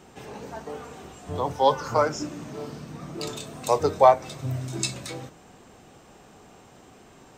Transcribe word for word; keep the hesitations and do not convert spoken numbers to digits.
Então volta e faz. Falta quatro.